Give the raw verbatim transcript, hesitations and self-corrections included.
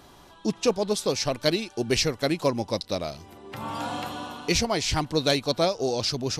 উচ্চপদস্থ সরকারি ও বেসরকারি কর্মকর্তারা। এ সময় সাম্প্রদায়িকতা ও অশুভ